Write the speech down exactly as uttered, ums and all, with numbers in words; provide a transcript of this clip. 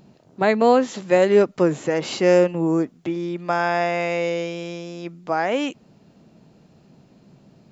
My most valued possession would be my bike